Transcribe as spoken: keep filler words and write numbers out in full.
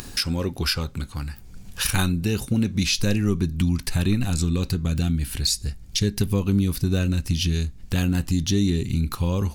شما رو گشاد میکنه. خنده خون بیشتری رو به دورترین عضلات بدن میفرسته. چه اتفاقی میفته در نتیجه؟ در نتیجه این کار